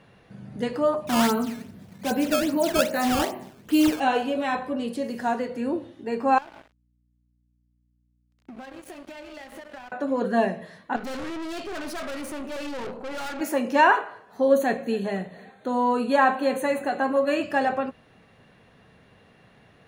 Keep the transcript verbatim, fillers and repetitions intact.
देखो कभी कभी हो सकता है कि आ, ये मैं आपको नीचे दिखा देती हूँ। देखो आप बड़ी संख्या ही लेसर प्राप्त हो रहा है। अब जरूरी नहीं है कि हमेशा बड़ी संख्या ही हो, कोई और भी संख्या हो सकती है। तो ये आपकी एक्सरसाइज खत्म हो गई। कल अपन